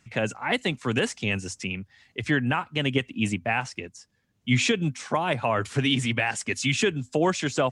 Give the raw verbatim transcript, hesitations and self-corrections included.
because I think for this Kansas team, if you're not going to get the easy baskets, you shouldn't try hard for the easy baskets. You shouldn't force yourself